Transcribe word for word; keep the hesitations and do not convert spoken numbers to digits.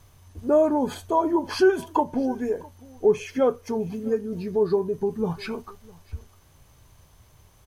Na rozstaju wszystko powie, oświadczył w imieniu dziwożony Podlasiak.